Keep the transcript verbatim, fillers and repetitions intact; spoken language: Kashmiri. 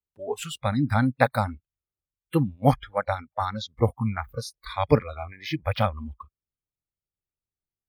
بہٕ اوسُس پنٕنۍ دند ٹکان تہٕ مۄٹھ وٹان پانس برٛونٛہہ کُن نفرس تھاپٕر لگاونہٕ نش بچاونہٕ مۄکھٕ۔